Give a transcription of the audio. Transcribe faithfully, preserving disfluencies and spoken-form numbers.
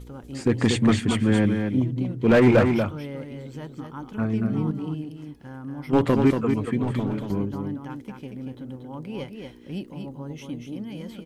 se كشمال وليلى nota bitna, fino metodologije i ovogodišnje bine jesu